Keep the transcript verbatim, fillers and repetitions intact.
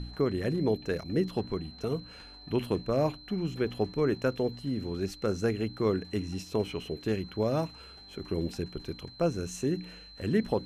agricole et alimentaire métropolitain. D'autre part, Toulouse Métropole est attentive aux espaces agricoles existants sur son territoire, ce que l'on ne sait peut-être pas assez. Elle les protège.